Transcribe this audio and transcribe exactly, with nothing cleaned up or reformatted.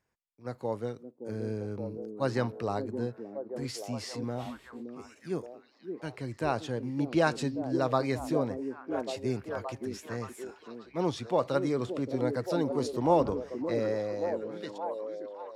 Una cover, ehm, quasi unplugged, tristissima. E io per carità, cioè mi piace la variazione, ma accidenti, ma che tristezza. Ma non si può tradire lo spirito di una canzone in questo modo. Ehm, invece